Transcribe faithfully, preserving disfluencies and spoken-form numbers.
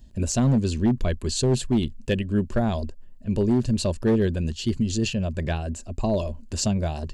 and the sound of his reed pipe was so sweet that he grew proud and believed himself greater than the chief musician of the gods, Apollo, the sun god.